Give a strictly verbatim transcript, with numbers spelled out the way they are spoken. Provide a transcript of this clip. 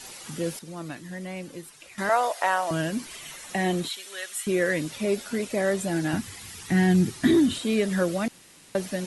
this woman. Her name is Carol Allen, and she lives here in Cave Creek, Arizona. And she and her one husband